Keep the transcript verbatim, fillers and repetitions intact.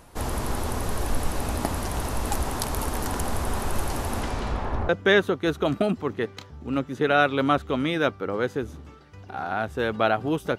De peso, que es común porque uno quisiera darle más comida, pero a veces ah, se barajusta